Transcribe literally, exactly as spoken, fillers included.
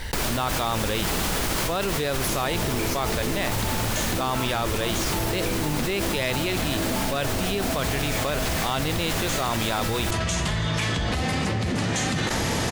नाकाम रही, पर व्यावसायिक रूपा कन्नै कामयाब रही ते उं'दे कैरियर गी परतियै पटड़ी पर आह्नने च कामयाब होई।